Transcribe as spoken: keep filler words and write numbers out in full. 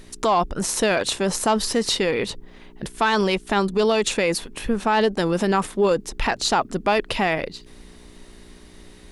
stop and search for a substitute, and finally found willow trees which provided them with enough wood to patch up the boat carriage.